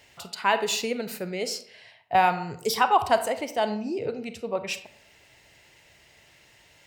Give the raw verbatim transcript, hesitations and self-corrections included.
total beschämend für mich. Ähm, ich habe auch tatsächlich da nie irgendwie drüber gesprochen.